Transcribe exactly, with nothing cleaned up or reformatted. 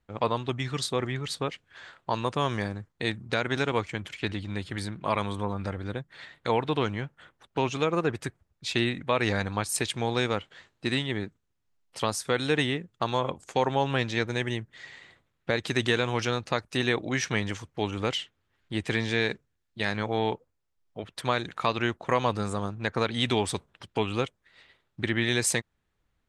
Adamda bir hırs var, bir hırs var. Anlatamam yani. E, derbilere bakıyorsun Türkiye Ligi'ndeki bizim aramızda olan derbilere. E, orada da oynuyor. Futbolcularda da bir tık şey var yani, maç seçme olayı var. Dediğin gibi transferleri iyi ama form olmayınca ya da ne bileyim belki de gelen hocanın taktiğiyle uyuşmayınca futbolcular yeterince, yani o optimal kadroyu kuramadığın zaman ne kadar iyi de olsa futbolcular birbiriyle